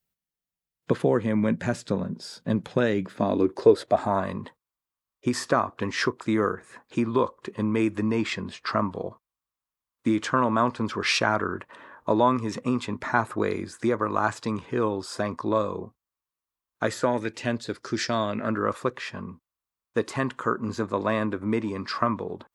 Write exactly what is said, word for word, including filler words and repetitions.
Before him went pestilence, and plague followed close behind. He stopped and shook the earth. He looked and made the nations tremble. The eternal mountains were shattered. Along his ancient pathways the everlasting hills sank low. I saw the tents of Cushan under affliction. The tent curtains of the land of Midian trembled.